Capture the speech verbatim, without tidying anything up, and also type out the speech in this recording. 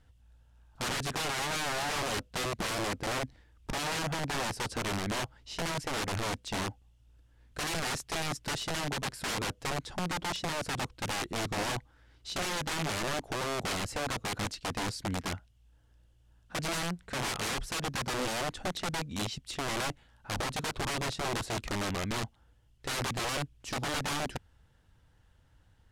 아버지가 올라올라왔던 바하마드는 부유한 환경에서 자라나며 신앙생활을 하였지요. 그는 웨스트민스터 신앙고백서와 같은 청교도 신앙서적들을 읽어 신앙에 대한 많은 고언과 생각을 가지게 되었습니다. 하지만 그가 아홉 살이 되던 해 천칠백이십칠 년에 아버지가 돌아가시는 것을 경험하며 데이비드는 죽음에 대한 두